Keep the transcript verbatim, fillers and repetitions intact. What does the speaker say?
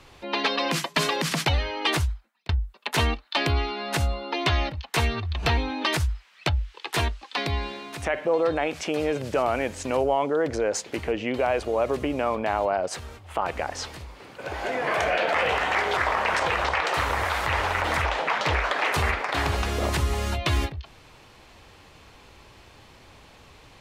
TechBuilder nineteen is done. It's no longer exist because you guys will ever be known now as Five Guys.